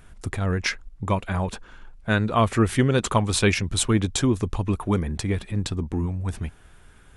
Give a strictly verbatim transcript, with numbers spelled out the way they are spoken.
The carriage got out, and after a few minutes' conversation persuaded two of the public women to get into the brougham with me.